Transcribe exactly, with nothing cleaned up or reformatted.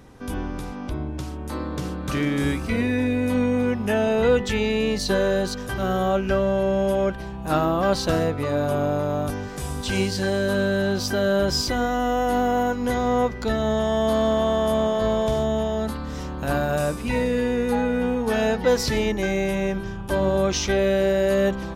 Do you know Jesus, our Lord, our Saviour? Jesus, the Son of God. Have you ever seen him or shared